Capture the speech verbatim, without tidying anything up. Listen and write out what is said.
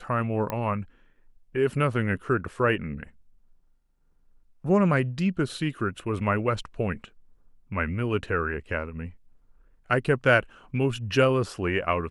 time wore on, if nothing occurred to frighten me. One of my deepest secrets was my West Point, my military academy. I kept that most jealously out of